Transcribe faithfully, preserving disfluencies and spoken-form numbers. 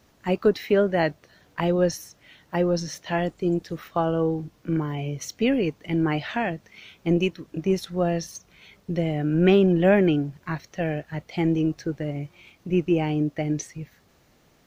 I could feel that I was I was starting to follow my spirit and my heart, and it, this was the main learning after attending to the D D I intensive.